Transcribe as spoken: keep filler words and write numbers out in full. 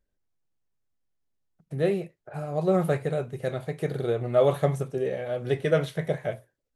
ابتدائي آه والله ما فاكر قد كده، انا فاكر من اول خمسه ابتدائي، قبل كده مش فاكر حاجه.